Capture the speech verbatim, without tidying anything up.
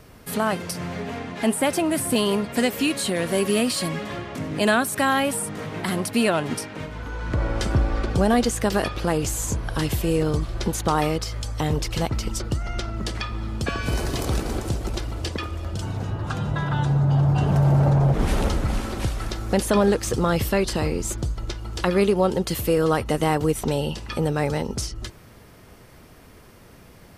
flight, and setting the scene for the future of aviation, in our skies and beyond. When I discover a place, I feel inspired and connected. When someone looks at my photos, I really want them to feel like they're there with me in the moment.